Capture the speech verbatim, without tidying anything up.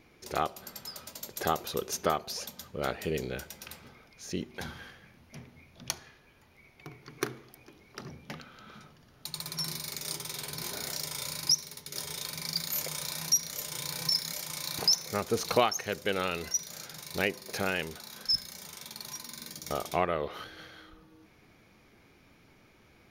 Stop the top so it stops without hitting the seat. Now, if this clock had been on nighttime uh, auto,